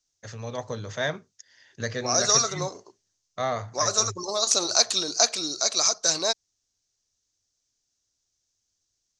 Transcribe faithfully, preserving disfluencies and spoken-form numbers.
في الموضوع كله، فاهم؟ لكن وعايز اقول لك ان هو اه وعايز اقول لك ان هو اصلا الاكل الاكل الاكل حتى هناك